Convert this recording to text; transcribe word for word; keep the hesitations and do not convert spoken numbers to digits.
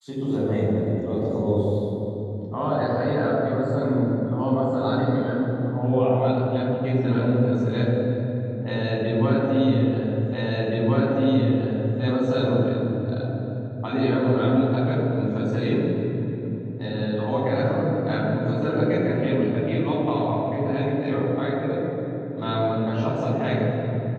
حسيته زمان لكن دلوقتي خلاص. اه دي حقيقة. في مثلا اللي هو مثلا عادل إمام، هو عمل أفلام كتير زمان ومسلسلات. آه دلوقتي آه آه دلوقتي آه تلاقي مثلا ال- عادل إمام عامل آخر مسلسلين. آه اللي هو كان آخر آه مسلسل الأخير كان حلو، الأخير اللي هو بتاع عفريت هانم تقريبا أو حاجة كده. ما ما كانش أحسن حاجة.